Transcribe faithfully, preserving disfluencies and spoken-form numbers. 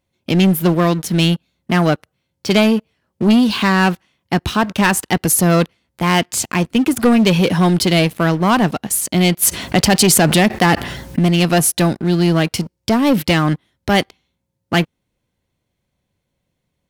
It means the world to me. Now look, today we have a podcast episode that I think is going to hit home today for a lot of us. And it's a touchy subject that many of us don't really like to dive down. But like,